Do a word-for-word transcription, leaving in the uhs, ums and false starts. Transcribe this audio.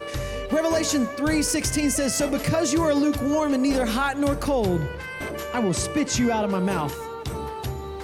Revelation three sixteen says, so because you are lukewarm and neither hot nor cold, I will spit you out of my mouth.